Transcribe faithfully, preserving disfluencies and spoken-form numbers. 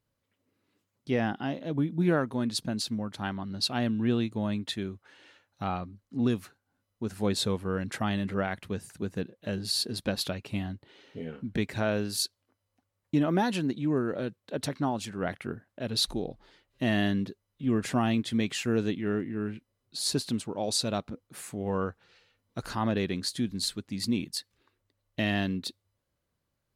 Yeah, I, I we we are going to spend some more time on this. I am really going to um, live with VoiceOver and try and interact with with it as as best I can. Yeah. Because, you know, imagine that you were a, a technology director at a school and you were trying to make sure that your your systems were all set up for accommodating students with these needs. And